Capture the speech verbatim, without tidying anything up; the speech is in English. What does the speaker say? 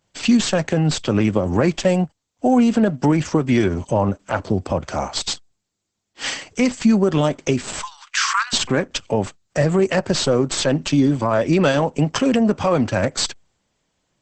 few seconds to leave a rating or even a brief review on Apple Podcasts. If you would like a full transcript of every episode sent to you via email, including the poem text,